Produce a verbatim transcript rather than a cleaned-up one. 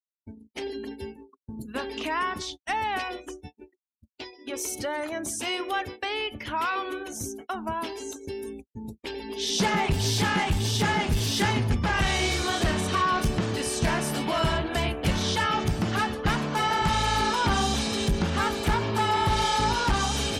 The catch is, you stay and see what becomes of us. Shake, shake, shake, shake the frame of this house. Distress the word, make it shout. Ha ha ha, ha ha ha.